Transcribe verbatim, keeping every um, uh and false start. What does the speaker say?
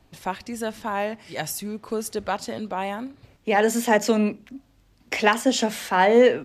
Fach dieser Fall, die Asylkursdebatte in Bayern? Ja, das ist halt so ein klassischer Fall,